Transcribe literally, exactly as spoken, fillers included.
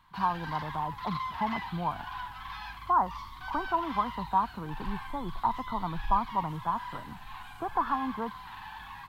Italian leather bags, and so much more. Plus, Quince only works with factories that use safe, ethical, and responsible manufacturing. Get the high-end goods